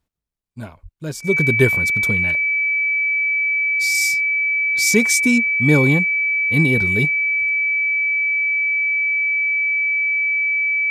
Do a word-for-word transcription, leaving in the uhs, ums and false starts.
Now, let's look at the difference between that. S- sixty million in Italy